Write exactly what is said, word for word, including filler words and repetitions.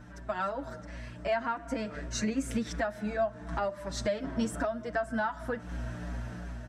braucht. Er hatte schließlich dafür auch Verständnis, konnte das nachvollziehen.